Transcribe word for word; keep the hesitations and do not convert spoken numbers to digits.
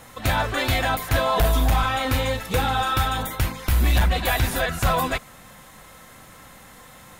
Bring it up slow, just whine it, girl. We love the girl you sweat so.